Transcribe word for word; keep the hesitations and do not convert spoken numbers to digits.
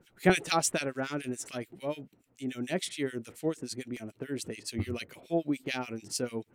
we kind of tossed that around, and it's like, well, you know, next year the fourth is going to be on a Thursday, so you're like a whole week out, and so